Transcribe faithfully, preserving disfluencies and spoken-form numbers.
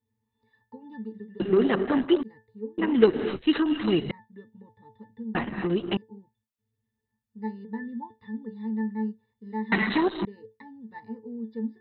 cũng như bị lực lượng đối lập công kích là thiếu năng lực khi không thể đạt được một thỏa thuận thương mại với e u. Ngày ba mươi mốt tháng mười hai năm nay là hạn chót để Anh và e u chấm dứt